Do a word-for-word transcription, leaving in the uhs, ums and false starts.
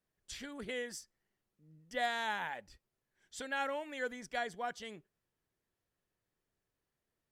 to his dad. So not only are these guys watching